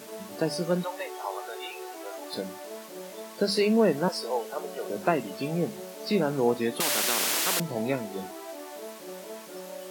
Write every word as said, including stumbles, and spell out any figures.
在四分钟内跑完了一英里的路程。这是因为那时候他们有了代理经验，既然罗杰做得到，他们同样也能。